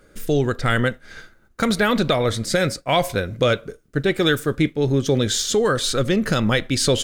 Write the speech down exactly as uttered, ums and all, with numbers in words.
full retirement comes down to dollars and cents often, but particularly for people whose only source of income might be Social